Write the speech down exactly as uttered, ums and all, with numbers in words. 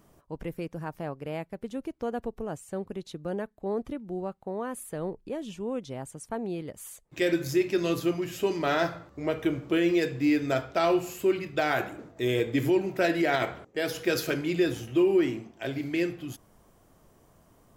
O prefeito Rafael Greca pediu que toda a população curitibana contribua com a ação e ajude essas famílias. Quero dizer que nós vamos somar uma campanha de Natal solidário, é, de voluntariado. Peço que as famílias doem alimentos